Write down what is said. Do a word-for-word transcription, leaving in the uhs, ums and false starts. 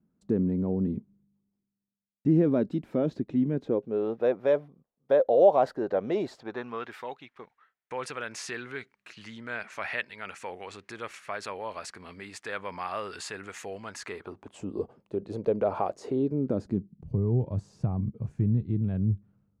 stemning oveni. Det her var dit første klimatopmøde. Hvad, hvad, hvad overraskede dig mest ved den måde, det foregik på? I forhold til, hvordan selve klimaforhandlingerne foregår, så det, der faktisk overraskede mig mest, det er, hvor meget selve formandskabet betyder. Det er ligesom dem, der har teten, der skal prøve at, sammen, at finde en eller anden